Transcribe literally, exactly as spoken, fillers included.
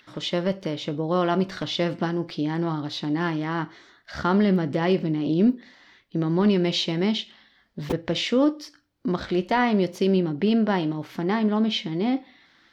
חושבת שבורא עולם מתחשב בנו כי ינואר השנה היה חם למדי ונעים, עם המון ימי שמש, ופשוט מחליטה אם יוצאים עם הבימבה, עם האופניים, לא משנה,